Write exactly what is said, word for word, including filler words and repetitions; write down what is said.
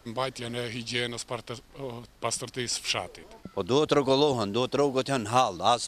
Mbajtjen e higjienës, pastërtisë fshatit. Po duhet rregullohen, duhet rrugët janë hall, as